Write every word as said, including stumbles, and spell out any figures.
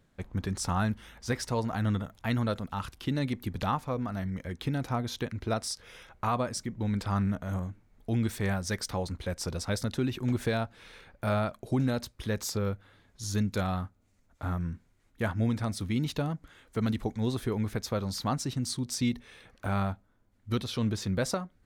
mit den Zahlen sechstausendeinhundertacht Kinder gibt, die Bedarf haben an einem äh, Kindertagesstättenplatz, aber es gibt momentan äh, ungefähr sechstausend Plätze. Das heißt natürlich ungefähr äh, hundert Plätze sind da ähm, ja, momentan zu wenig da. Wenn man die Prognose für ungefähr zwanzig zwanzig hinzuzieht, äh, wird es schon ein bisschen besser.